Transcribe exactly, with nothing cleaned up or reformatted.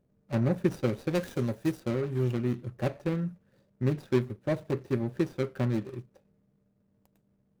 An officer selection officer, usually a captain, meets with a prospective officer candidate.